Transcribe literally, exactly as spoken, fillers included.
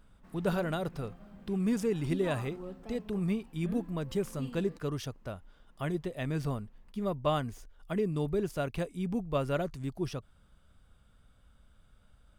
उदाहरणार्थ, तुम्ही जे लिहिले आहे ते तुम्ही ईबुकमध्ये संकलित करू शकता आणि ते ॲमेझॉन किंवा बार्न्स आणि नोबल सारख्या ईबुक बाजारात विकू शकता.